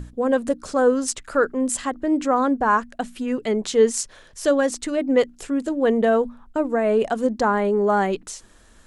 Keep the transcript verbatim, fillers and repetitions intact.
One of the closed curtains had been drawn back a few inches so as to admit through the window a ray of the dying light.